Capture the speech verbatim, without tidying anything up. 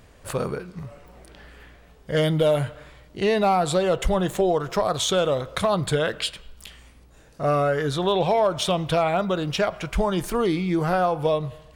of it. And uh, in Isaiah twenty-four, to try to set a context, uh, is a little hard sometime, but in chapter twenty-three, you have um,